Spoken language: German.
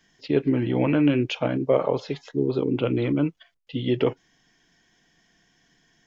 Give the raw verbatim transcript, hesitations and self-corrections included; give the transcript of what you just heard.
investiert Millionen in scheinbar aussichtslose Unternehmen, die jedoch